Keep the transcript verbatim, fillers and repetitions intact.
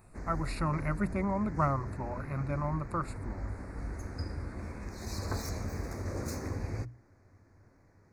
I was shown everything on the ground floor and then on the first floor.